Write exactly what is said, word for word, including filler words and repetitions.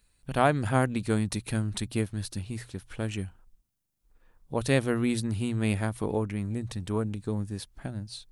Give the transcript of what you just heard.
But I'm hardly going to come to give Mister Heathcliff pleasure. Whatever reason he may have for ordering Linton to undergo this penance,